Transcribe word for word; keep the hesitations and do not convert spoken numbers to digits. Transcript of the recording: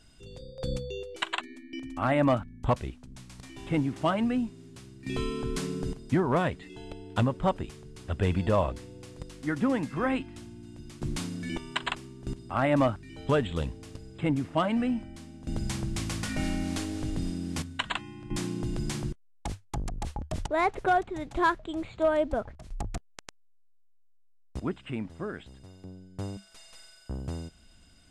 I am a puppy. Can you find me? You're right. I'm a puppy, a baby dog. You're doing great. I am a fledgling. Can you find me? Let's go to the talking storybook. Which came first?